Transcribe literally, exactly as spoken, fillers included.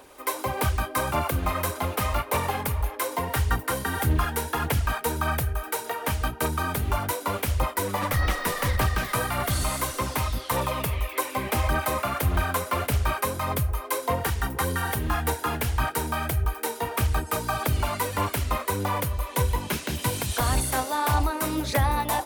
Қарсы аламын жаңа